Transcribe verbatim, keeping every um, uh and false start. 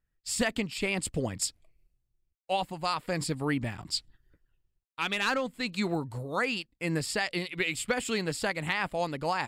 second chance points off of offensive rebounds. I mean, I don't think you were great in the set, especially in the second half on the glass.